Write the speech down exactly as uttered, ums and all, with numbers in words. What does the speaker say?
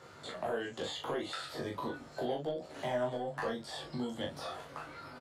are a disgrace to the global animal rights movement.